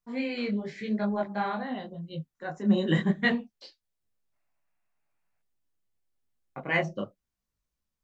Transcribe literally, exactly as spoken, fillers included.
Sì, due film da guardare, quindi grazie mille. A presto.